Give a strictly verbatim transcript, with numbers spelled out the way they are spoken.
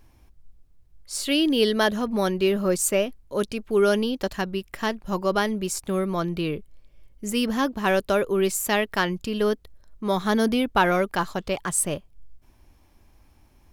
শ্ৰী নীলমাধৱ মন্দিৰ হৈছে অতি পুৰণি তথা বিখ্যাত ভগৱান বিষ্ণুৰ মন্দিৰ যি ভাগ ভাৰতৰ উৰিষ্যাৰ কাণ্টিলোত মহানদীৰ পাৰৰ কাষতে আছে।